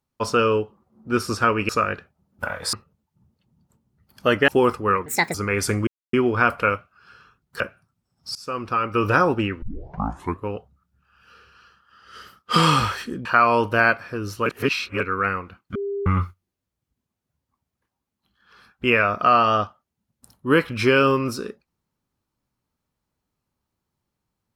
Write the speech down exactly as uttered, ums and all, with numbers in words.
Also, this is how we get inside. Nice. Like that fourth world stuff is amazing. We, we will have to cut sometime, though that will be difficult. How that has like fished it around. Mm-hmm. Yeah, uh, Rick Jones